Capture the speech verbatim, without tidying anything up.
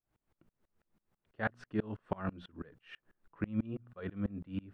Catskill Farms Rich, creamy, vitamin D